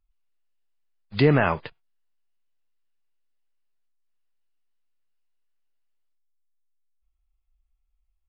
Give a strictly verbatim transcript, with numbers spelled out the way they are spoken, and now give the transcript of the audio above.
Dim out.